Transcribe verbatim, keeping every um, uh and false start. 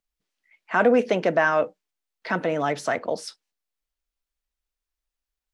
How do we think about company life cycles?